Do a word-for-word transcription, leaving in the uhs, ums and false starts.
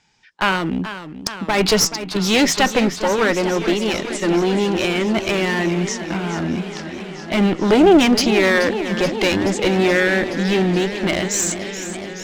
Um, um, by just, by just you stepping just forward in obedience and leaning in and um, and leaning into your giftings and your uniqueness